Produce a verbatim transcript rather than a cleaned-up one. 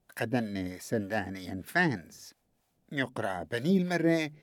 قدن سندانيا فانز يقرأ بني المرة